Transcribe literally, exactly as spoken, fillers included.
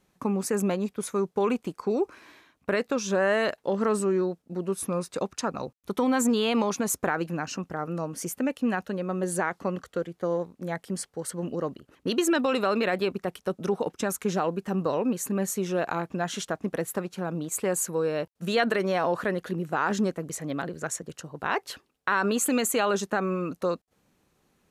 ako musia zmeniť tú svoju politiku, pretože ohrozujú budúcnosť občanov. Toto u nás nie je možné spraviť v našom právnom systéme, kým na to nemáme zákon, ktorý to nejakým spôsobom urobí. My by sme boli veľmi radi, aby takýto druh občianskej žaloby tam bol. Myslíme si, že ak naši štátni predstavitelia myslia svoje vyjadrenia o ochrane klímy vážne, tak by sa nemali v zásade čoho bať. A myslíme si ale, že tam to